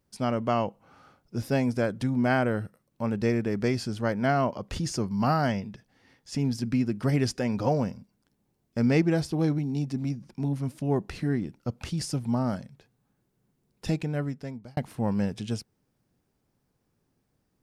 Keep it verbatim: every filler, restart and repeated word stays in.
It's not about the things that do matter on a day-to-day basis. Right now, a peace of mind seems to be the greatest thing going. And maybe that's the way we need to be moving forward, period. A peace of mind. Taking everything back for a minute to just